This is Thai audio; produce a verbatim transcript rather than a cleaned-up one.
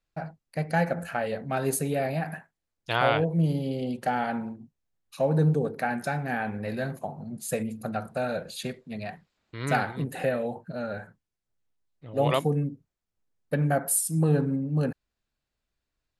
ใกล้ๆกับไทยอ่ะมาเลเซียเนี้ยอ่เขาามีการเขาดึงดูดการจ้างงานในเรื่องของเซมิคอนดักเตอร์ชิปอย่างเงี้ยอืมจาก อืม Intel เออโอ้โหแล้วลงทุนเป็นแบบหมื่นหมื่น